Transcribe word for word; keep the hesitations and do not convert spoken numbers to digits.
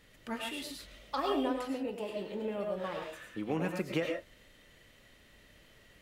Brushes? I am not coming to get you in the middle of the night. You won't have to get...